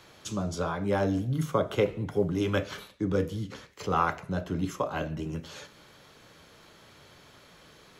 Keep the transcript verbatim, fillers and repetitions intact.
muss man sagen, ja, Lieferkettenprobleme, über die klagt natürlich vor allen Dingen